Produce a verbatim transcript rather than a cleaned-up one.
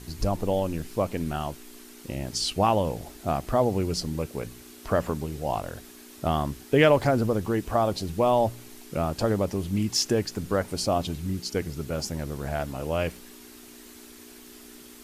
Just dump it all in your fucking mouth and swallow, uh, probably with some liquid, preferably water. Um, they got all kinds of other great products as well. Uh, talking about those meat sticks, the Breakfast Sausage meat stick is the best thing I've ever had in my life.